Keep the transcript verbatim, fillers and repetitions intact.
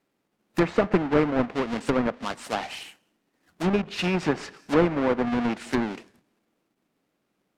There's something way more important than filling up my flesh. We need Jesus way more than we need food.